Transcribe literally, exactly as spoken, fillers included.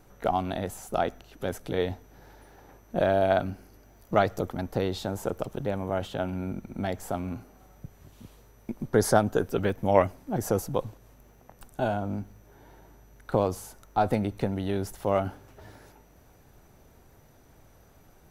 gun is like basically uh, write documentation, set up a demo version, make some, present it a bit more accessible. Because um, I think it can be used for